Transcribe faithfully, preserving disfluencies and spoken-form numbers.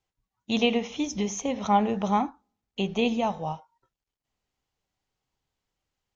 Il est le fils de Séverin Lebrun et d'Élia Roy.